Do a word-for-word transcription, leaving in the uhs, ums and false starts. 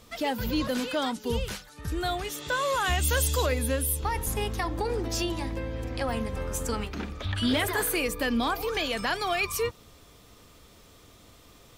Que a vida no campo não está lá essas coisas. Pode ser que algum dia eu ainda me acostume. Nesta sexta, nove e meia da noite...